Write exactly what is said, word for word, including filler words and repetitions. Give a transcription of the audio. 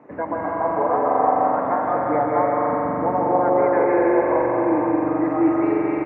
Kita menantang bahwa melaksanakan kegiatan kolaborasi dari operasi justisi